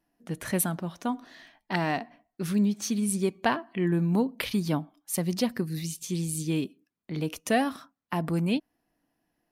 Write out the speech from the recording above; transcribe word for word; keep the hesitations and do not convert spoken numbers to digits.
de très important, euh, vous n'utilisiez pas le mot client. Ça veut dire que vous utilisiez lecteur, abonné.